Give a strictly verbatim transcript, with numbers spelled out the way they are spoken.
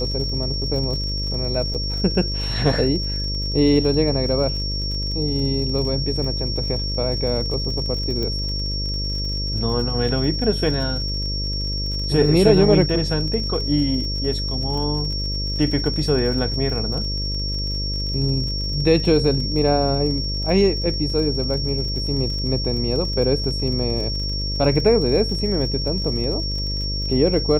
los seres humanos hacemos con el laptop ahí, y lo llegan a grabar y luego empiezan a chantajear para que haga cosas a partir de esto. No, no me lo vi, pero suena, su- Mira, suena yo me muy recu- interesante y, co- y, y es como típico episodio de Black Mirror, ¿no? Mm, De hecho, es el. Mira, hay, hay episodios de Black Mirror que sí me meten miedo, pero este sí me. Para que te hagas la idea, este sí me metió tanto miedo que yo recuerdo